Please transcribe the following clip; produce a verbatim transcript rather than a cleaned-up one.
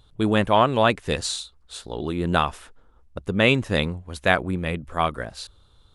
We went on like this, slowly enough, but the main thing was that we made progress.